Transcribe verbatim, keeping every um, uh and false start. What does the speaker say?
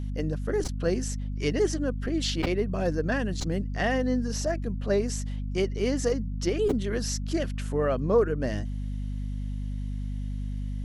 In the first place, it isn't appreciated by the management, and in the second place, it is a dangerous gift for a motorman.